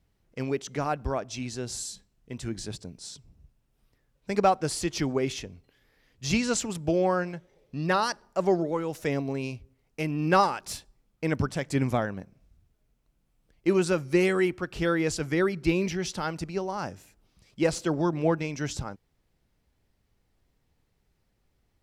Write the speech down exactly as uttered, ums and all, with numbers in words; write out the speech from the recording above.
in which God brought Jesus into existence. Think about the situation. Jesus was born not of a royal family and not in a protected environment. It was a very precarious, a very dangerous time to be alive. Yes, there were more dangerous times.